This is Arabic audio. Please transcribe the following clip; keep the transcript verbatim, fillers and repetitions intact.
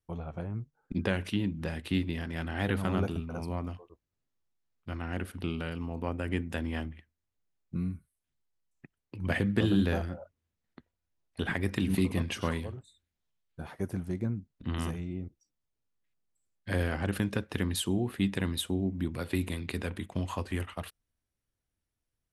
تدخلها، فاهم؟ ده اكيد، ده اكيد يعني، انا ممكن عارف انا اقول لك انت لازم الموضوع ده. تدخله. انا عارف ال- الموضوع ده جدا يعني. امم. بحب طب انت ال- الحاجات ما الفيجن جربتوش شوية. خالص الحاجات الفيجن؟ زي مم. ايه؟ آه، عارف انت التيراميسو؟ في تيراميسو بيبقى فيجن كده، بيكون خطير حرف.